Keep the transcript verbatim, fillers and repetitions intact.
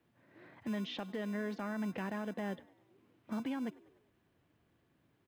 and then shoved it under his arm and got out of bed. I'll be on the